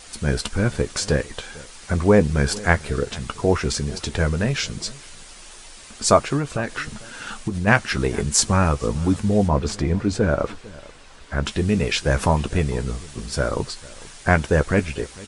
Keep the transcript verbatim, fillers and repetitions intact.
its most perfect state, and when most accurate and cautious in its determinations, such a reflection would naturally inspire them with more modesty and reserve, and diminish their fond opinion of themselves and their prejudice